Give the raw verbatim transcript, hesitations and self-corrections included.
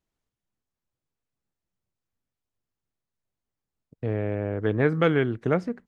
آه، بالنسبة للكلاسيك